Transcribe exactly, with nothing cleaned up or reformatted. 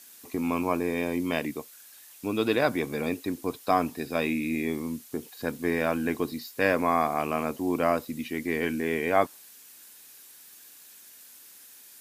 qualche manuale in merito. Il mondo delle api è veramente importante, sai, eh, per- serve all'ecosistema, alla natura. Si dice che le api